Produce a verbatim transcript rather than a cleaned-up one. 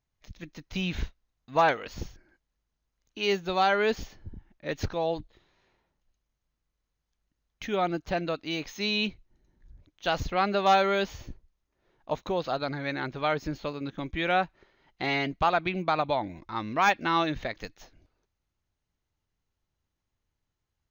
with the thief virus. Here's the virus. It's called two ten dot E X E. Just run the virus. Of course, I don't have any antivirus installed on the computer. And bada bing bada bong, I'm right now infected.